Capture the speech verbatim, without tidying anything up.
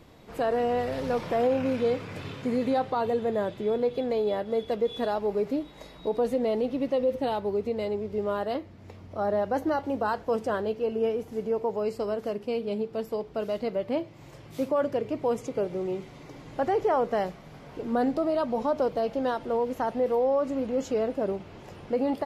सारे लोग कहीं भी गए कि दीदी आप पागल बनाती हो, लेकिन नहीं यार, मेरी तबीयत खराब हो गई थी, ऊपर से नैनी की भी तबीयत खराब हो गई थी, नैनी भी बीमार है। और बस मैं अपनी बात पहुंचाने के लिए इस वीडियो को वॉइस ओवर करके यहीं पर सोप पर बैठे बैठे रिकॉर्ड करके पोस्ट कर दूंगी। पता है क्या होता है, मन तो मेरा बहुत होता है कि मैं आप लोगों के साथ में रोज वीडियो शेयर करूं, लेकिन